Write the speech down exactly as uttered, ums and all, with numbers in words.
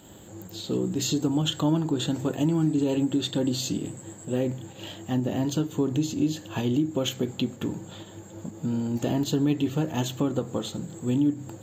So this is the most common question for anyone desiring to study C A, right? And the answer for this is highly perspective too. Um, the answer may differ as per the person. When you